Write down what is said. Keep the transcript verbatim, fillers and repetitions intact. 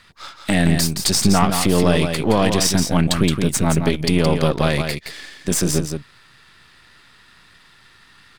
and, and just, just not, not feel like, like, well, I just, I just sent one tweet, tweet that's, that's not a big deal, deal but like, this is a